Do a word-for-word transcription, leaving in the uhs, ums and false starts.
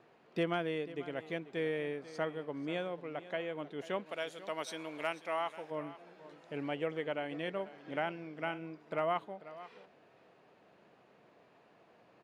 Tema de, de que la gente salga con miedo por las calles de Constitución, para eso estamos haciendo un gran trabajo con el mayor de Carabineros, gran, gran trabajo.